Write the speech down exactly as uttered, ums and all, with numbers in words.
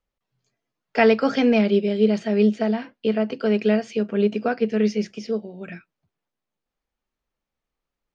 Kaleko jendeari begira zabiltzala, irratiko deklarazio politikoak etorri zaizkizu gogora.